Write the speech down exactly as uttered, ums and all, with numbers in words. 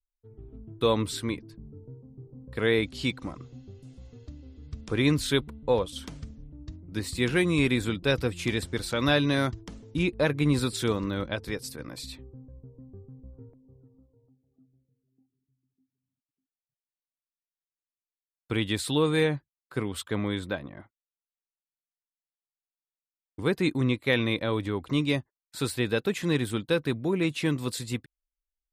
Том Смит, Крейг Хикман. Принцип ОЗ. Достижение результатов через персональную и организационную ответственность. Предисловие к русскому изданию. В этой уникальной аудиокниге сосредоточены результаты более чем двадцати